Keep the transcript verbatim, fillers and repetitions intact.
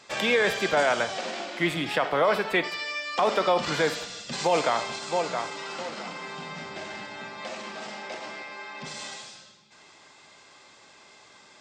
kiiresti peale. Küsi Šaporozhetsit autokauplusest Volga, Volga, Volga.